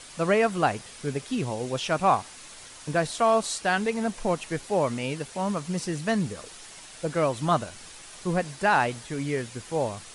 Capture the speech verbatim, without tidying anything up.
The ray of light through the keyhole was shut off, and I saw standing in the porch before me the form of Missus Venville, the girl's mother, who had died two years before.